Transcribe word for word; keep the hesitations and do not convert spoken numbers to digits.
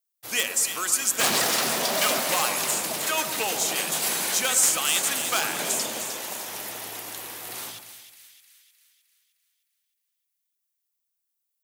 This versus that. No bias, no bullshit. Just science and facts.